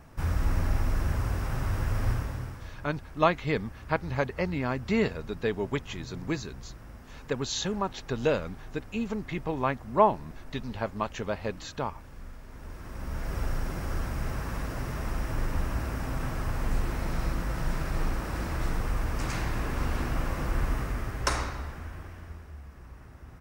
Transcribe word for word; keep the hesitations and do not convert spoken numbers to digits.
and, like him, hadn't had any idea that they were witches and wizards. There was so much to learn that even people like Ron didn't have much of a head start.